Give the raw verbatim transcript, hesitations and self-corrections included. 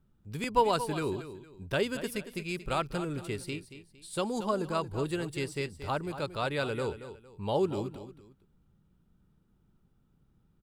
ద్వీపవాసులు దైవిక శక్తికి ప్రార్థనలు చేసి, సమూహాలుగా భోజనం చేసే ధార్మిక కార్యాలలో మౌలూద్.